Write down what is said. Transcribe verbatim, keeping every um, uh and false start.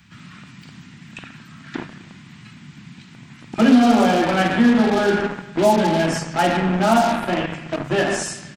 Put another way, when I hear the word wilderness, I do not think of this.